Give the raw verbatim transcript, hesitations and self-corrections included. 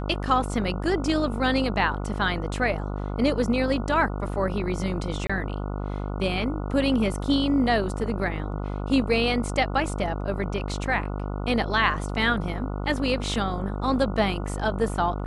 It cost him a good deal of running about to find the trail, and it was nearly dark before he resumed his journey. Then, putting his keen nose to the ground, he ran step by step over Dick's track, and at last found him, as we have shown, on the banks of the Salt